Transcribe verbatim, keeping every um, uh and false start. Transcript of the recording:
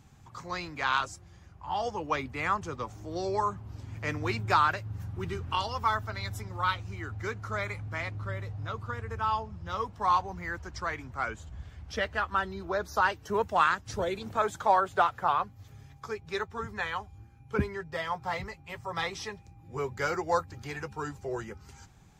clean, guys, all the way down to the floor, and we've got it. We do all of our financing right here. Good credit, bad credit, no credit at all, no problem here at the Trading Post. Check out my new website to apply, trading post cars dot com. Click Get Approved Now. Put in your down payment information. We'll go to work to get it approved for you.